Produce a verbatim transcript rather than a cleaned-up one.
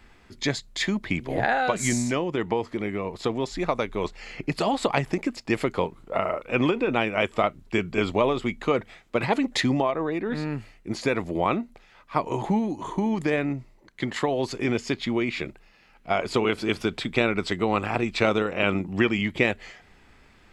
just two people, yes. but you know they're both going to go. So we'll see how that goes. It's also, I think it's difficult. Uh, and Linda and I, I thought, did as well as we could. But having two moderators mm. instead of one, how, who who then controls in a situation? Uh, so if if the two candidates are going at each other and really you can't,